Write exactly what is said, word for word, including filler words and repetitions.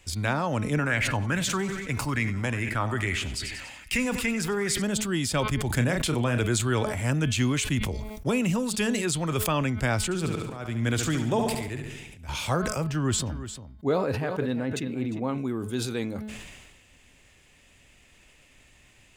is now an international ministry, including many congregations. King of Kings Various Ministries help people connect to the land of Israel and the Jewish people. Wayne Hilsden is one of the founding pastors of the thriving ministry located in the heart of Jerusalem. Well, it happened in nineteen eighty-one. We were visiting a